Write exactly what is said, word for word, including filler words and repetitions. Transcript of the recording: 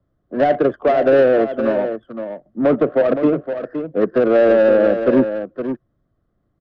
Le altre squadre sono, sono molto forti, molto forti e per, per, per, per